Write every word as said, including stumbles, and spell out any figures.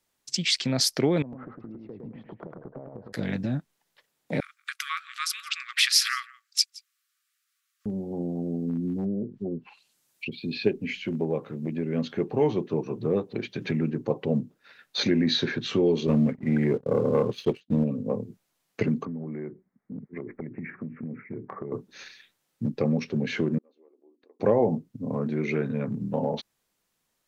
оптимистически настроенным. Сказали, да? Это возможно вообще сравнивать? Ну, в шестидесятничестве была как бы деревенская проза тоже, да, то есть эти люди потом слились с официозом и, собственно, примкнули в политическом смысле к тому, что мы сегодня назвали правым движением, но